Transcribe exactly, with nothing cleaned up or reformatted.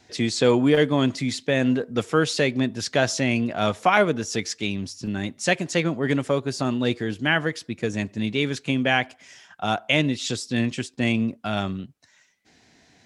So we are going to spend the first segment discussing uh, five of the six games tonight. Second segment, we're going to focus on Lakers Mavericks because Anthony Davis came back. Uh, and it's just an interesting um,